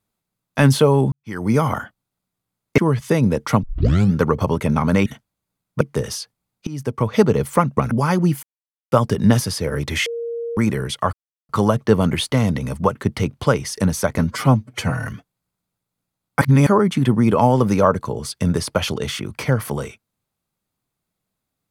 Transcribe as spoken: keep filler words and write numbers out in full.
And so here we are. It's a sure thing that Trump won the Republican nomination. But this, he's the prohibitive frontrunner. Why we felt it necessary to share with readers our collective understanding of what could take place in a second Trump term. I can encourage you to read all of the articles in this special issue carefully.